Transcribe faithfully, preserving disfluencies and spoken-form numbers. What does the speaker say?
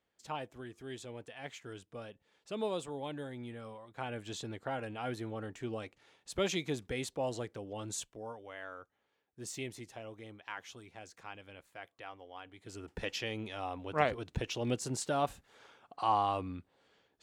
tied three three, so I went to extras. But some of us were wondering, you know, kind of just in the crowd, and I was even wondering too, like, especially because baseball is like the one sport where the C M C title game actually has kind of an effect down the line because of the pitching um, with, right. the, with the pitch limits and stuff. Um,